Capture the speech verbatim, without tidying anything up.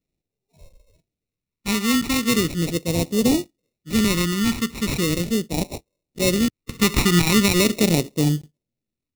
Alguns algoritmes d'operatura generen una successió de resultats que haurien d'aproximar el valor correcte.